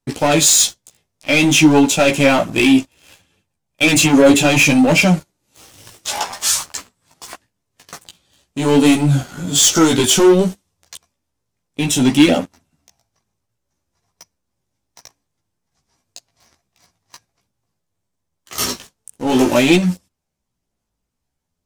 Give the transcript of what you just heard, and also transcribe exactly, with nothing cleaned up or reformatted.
in place, and you will take out the anti-rotation washer. You will then screw the tool into the gear. All the way in.